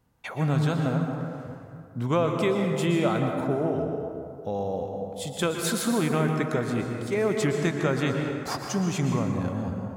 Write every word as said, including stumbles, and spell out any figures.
개운하지 않나요? 누가 깨우지 않고 어 진짜 스스로 일어날 때까지 깨어질 때까지 푹 주무신 거 아니에요.